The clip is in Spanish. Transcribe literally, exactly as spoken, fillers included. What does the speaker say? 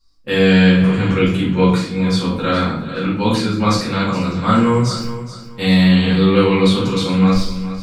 Eh, por ejemplo, el kickboxing es otra, el box es más que nada con las manos, eh, luego los otros son más